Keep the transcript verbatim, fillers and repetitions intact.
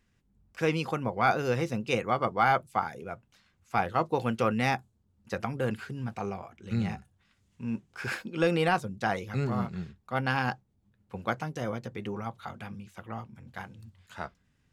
เคยมีคนบอกว่าเออให้สังเกตว่าแบบว่าฝ่ายแบบฝ่ายครอบครัวคนจนเนี่ยจะต้องเดินขึ้นมาตลอดอะไรเงี้ยคือเรื่องนี้น่าสนใจครับก็ก็น่าผมก็ตั้งใจว่าจะไปดูรอบขาวดำอีกสักรอบเหมือนกันครับ